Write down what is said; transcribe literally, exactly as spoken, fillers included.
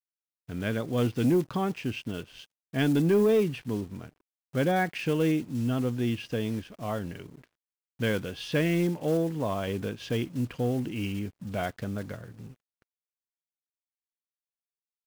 and that it was the new consciousness and the New Age movement. But actually, none of these things are new. They're the same old lie that Satan told Eve back in the garden.